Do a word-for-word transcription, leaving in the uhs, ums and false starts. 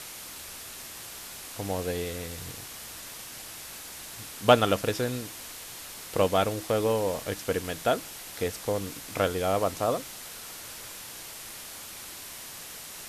como de... Bueno, le ofrecen probar un juego experimental que es con realidad avanzada.